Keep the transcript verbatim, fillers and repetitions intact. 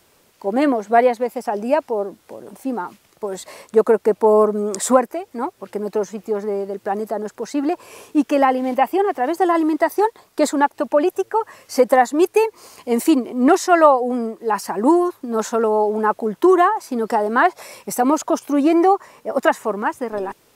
comemos varias veces al día por, por encima, pues yo creo que por suerte, ¿no? Porque en otros sitios de, del planeta no es posible, y que la alimentación, a través de la alimentación, que es un acto político, se transmite, en fin, no solo un, la salud, no solo una cultura, sino que además estamos construyendo otras formas de relación.